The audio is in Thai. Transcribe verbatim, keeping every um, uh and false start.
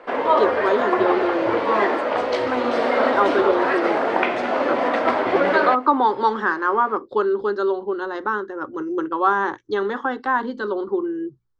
เก็บไว้อย่างเดียวเลยก็ไม่ไม่เอาไปลงทุนแต่ก็ก็มองมองหานะว่าแบบควรควรจะลงทุนอะไรบ้างแต่แบบเหมือนเหมือนกับว่ายังไม่ค่อยกล้าที่จะลงทุน